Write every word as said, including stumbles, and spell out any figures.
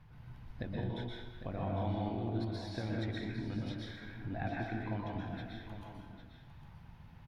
They're built by our long oldest stereotypic movement from the African continent.